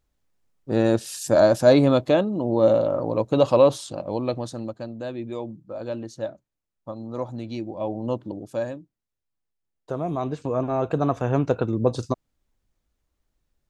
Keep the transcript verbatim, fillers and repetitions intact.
آه، في في اي مكان و- ولو كده خلاص اقول لك مثلا المكان ده بيبيعه باقل سعر، فنروح نجيبه او نطلبه، فاهم؟ تمام، ما عنديش م... انا كده انا فهمتك البادجت.